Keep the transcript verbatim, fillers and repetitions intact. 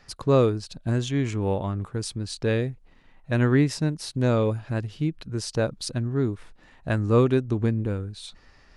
was closed as usual on Christmas Day, and a recent snow had heaped the steps and roof and loaded the windows.